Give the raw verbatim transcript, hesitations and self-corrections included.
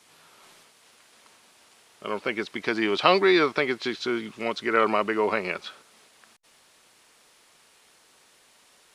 I don't think it's because he was hungry. I think it's just he wants to get out of my big old hands.